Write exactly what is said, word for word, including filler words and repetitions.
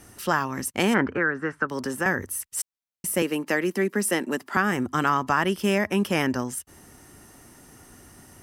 flowers, and irresistible desserts. Saving thirty-three percent with Prime on all body care and candles.